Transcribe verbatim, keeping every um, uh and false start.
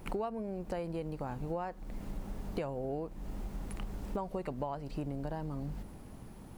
กูว่ามึงใจเย็นดีกว่ากูว่าเดี๋ยวลองคุยกับบอสอีกทีนึงก็ได้มั้ง